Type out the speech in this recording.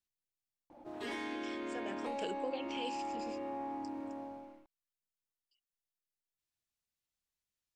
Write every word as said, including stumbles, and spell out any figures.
Sao bạn không thử cố gắng thêm?